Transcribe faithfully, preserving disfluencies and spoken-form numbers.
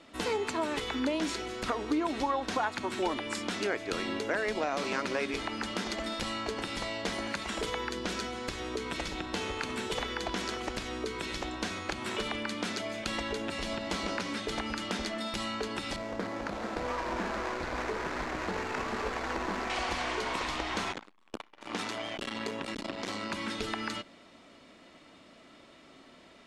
Centaur. Amazing. A real world-class performance. You're doing very well, young lady.